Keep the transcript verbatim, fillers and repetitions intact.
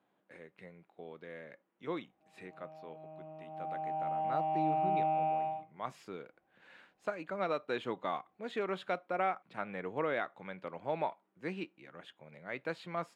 えー、健康で良い生活を送っていただけたらなっていうふうに思います。さあいかがだったでしょうか。もしよろしかったらチャンネルフォローやコメントの方もぜひよろしくお願いいたします。